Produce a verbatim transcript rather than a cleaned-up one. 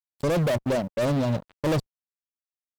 تربع فلان، فاهم يعني؟ خلص